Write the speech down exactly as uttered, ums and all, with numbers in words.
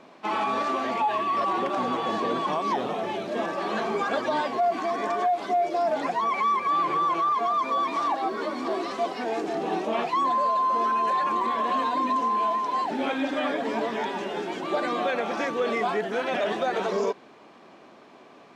Bueno, bueno, pues sí, bueno,